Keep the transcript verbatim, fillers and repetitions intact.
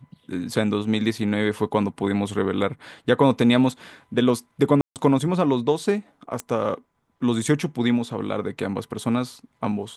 eh, o sea, en dos mil diecinueve fue cuando pudimos revelar, ya cuando teníamos, de los, de cuando nos conocimos a los doce hasta los dieciocho pudimos hablar de que ambas personas, ambos